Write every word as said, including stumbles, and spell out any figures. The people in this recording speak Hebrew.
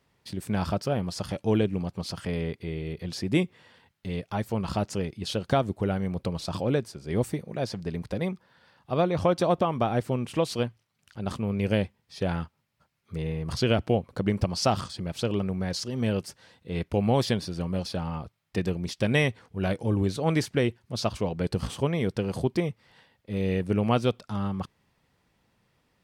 שלפני אחת עשרה, עם מסכי אולד לעומת מסכי אל סי די, אייפון אחת עשרה ישר קו וכולם עם אותו מסך אולד, זה יופי, אולי יש הבדלים קטנים, אבל יכול להיות שעוד פעם באייפון שלוש עשרה, אנחנו נראה שהמכשירי הפרו מקבלים את המסך שמאפשר לנו מאה ועשרים הרץ פרומושן, שזה אומר שהתדר משתנה, אולי always on display, מסך שהוא הרבה יותר חסכוני, יותר איכותי, ולעומת זאת,